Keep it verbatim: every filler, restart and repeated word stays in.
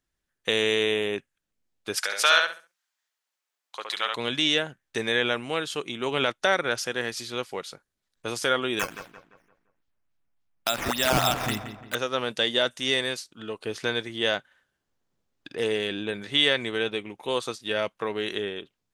eh, descansar, continuar con el día, tener el almuerzo y luego en la tarde hacer ejercicio de fuerza. Eso será lo ideal. Así ya, así. Exactamente, ahí ya tienes lo que es la energía, eh, la energía, niveles de glucosas ya prove- eh,